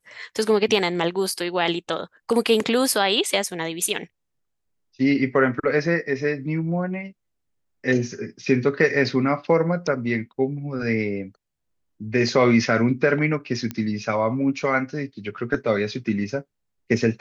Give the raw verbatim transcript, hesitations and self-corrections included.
Entonces como que tienen mal gusto igual y todo. Como que incluso ahí se hace una división. Sí, y por ejemplo, ese, ese New Money es, siento que es una forma también como de, de suavizar un término que se utilizaba mucho antes y que yo creo que todavía se utiliza, que es el